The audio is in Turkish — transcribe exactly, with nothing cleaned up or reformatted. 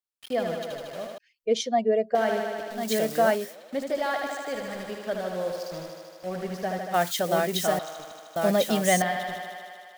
Piyano çalıyor. Yaşına göre gayet Yaşına göre gayet Mesela isterim hani bir kanal olsun. Orada güzel parçalar Orada güzel çalsın. Ona imrenen